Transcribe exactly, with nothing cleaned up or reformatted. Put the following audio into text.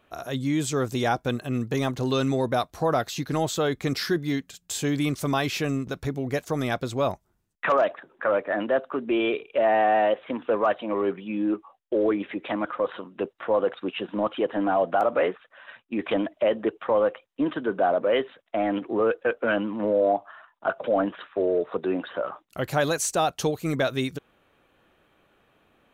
a user of the app and, and being able to learn more about products, you can also contribute to the information that people get from the app as well. Correct, correct. And that could be uh, simply writing a review, or if you came across the product which is not yet in our database, you can add the product into the database and le- earn more uh, coins for, for doing so. Okay, let's start talking about the... the